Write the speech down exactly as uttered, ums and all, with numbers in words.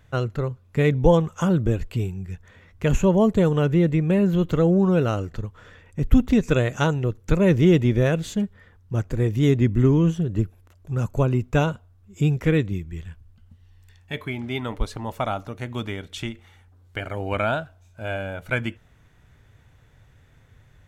altro che è il buon Albert King, che a sua volta è una via di mezzo tra uno e l'altro, e tutti e tre hanno tre vie diverse, ma tre vie di blues di una qualità incredibile. E quindi non possiamo far altro che goderci per ora eh, Freddie